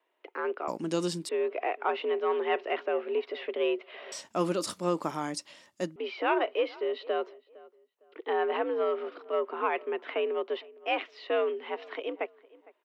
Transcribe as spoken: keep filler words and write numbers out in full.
aankomen. Dat is natuurlijk, als je het dan hebt echt over liefdesverdriet, over dat gebroken hart. Het bizarre is dus dat, uh, we hebben het over het gebroken hart, met hetgene wat dus echt zo'n heftige impact